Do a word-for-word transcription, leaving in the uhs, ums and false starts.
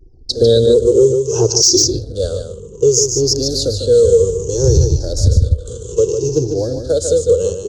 Man, we'll have to see. Yeah. Those, those games from Hero were very impressive. But even more impressive, what I